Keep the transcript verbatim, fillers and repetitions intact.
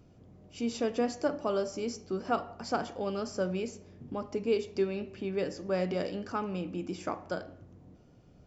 she suggested policies to help such owners service mortgage during periods where their income may be disrupted